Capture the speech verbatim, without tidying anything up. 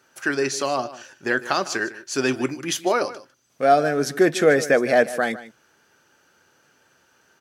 after they saw their concert so they wouldn't be spoiled. Well, then it was a good choice that we had Frank